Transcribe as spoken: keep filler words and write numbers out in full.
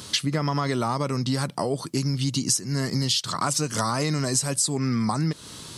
Schwiegermama gelabert und die hat auch irgendwie, die ist in eine, in eine Straße rein und da ist halt so ein Mann mit